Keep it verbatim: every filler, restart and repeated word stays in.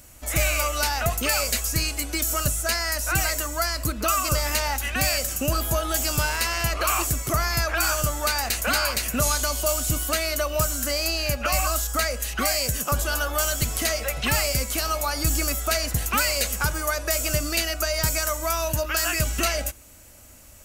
Yeah, see the D from the side. She like the ride, quit dunking that high. Yeah, when we first look in my eye, don't be surprised, we on the ride. Yeah, no, I don't fuck with your friend, I want us to end, baby, I'm straight. Yeah, I'm tryna run up the cake. Yeah, count on while you give me face. Yeah, I'll be right back in a minute, baby, I gotta roll, go make me a play.